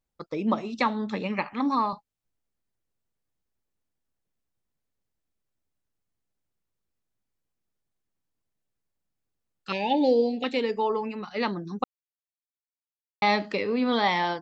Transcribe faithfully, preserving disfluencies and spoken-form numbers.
tỉ mỉ trong thời gian rảnh lắm ha. Có luôn, có chơi Lego luôn, nhưng mà ý là mình không có kiểu như là